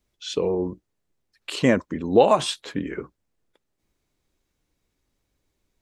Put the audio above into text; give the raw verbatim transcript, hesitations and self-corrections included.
so it can't be lost to you.